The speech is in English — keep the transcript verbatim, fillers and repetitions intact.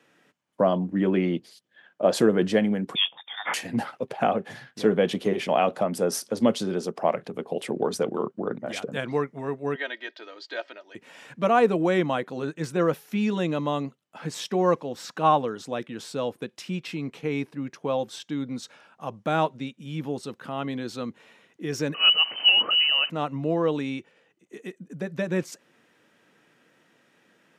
from really uh, sort of a genuine preoccupation about yeah. sort of educational outcomes as as much as it is a product of the culture wars that we're we're enmeshed yeah, in. And we're we're we're going to get to those definitely. But either way, Michael, is, is there a feeling among historical scholars like yourself that teaching K through twelve students about the evils of communism is an not morally that that it's